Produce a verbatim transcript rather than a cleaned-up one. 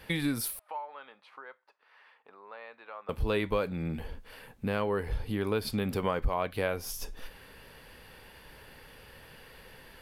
He just fallen and tripped and landed on the play button. Now we're you're listening to my podcast.